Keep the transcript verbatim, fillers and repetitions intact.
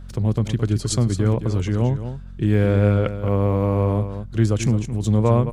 v tomhletom případě, co jsem viděl a zažil, je, uh, když začnu od znova,